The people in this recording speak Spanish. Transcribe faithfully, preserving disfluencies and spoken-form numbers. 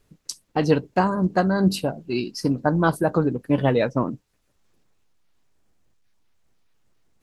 al ser tan, tan ancha, eh, se notan más flacos de lo que en realidad son.